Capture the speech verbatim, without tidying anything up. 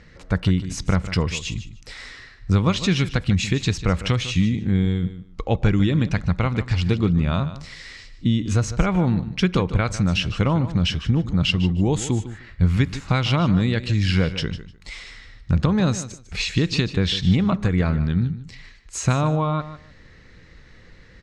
takiej sprawczości. Zauważcie, że w takim świecie sprawczości yy, operujemy tak naprawdę każdego dnia i za sprawą czy to pracy naszych rąk, naszych nóg, naszego głosu wytwarzamy jakieś rzeczy. Natomiast w świecie też niematerialnym cała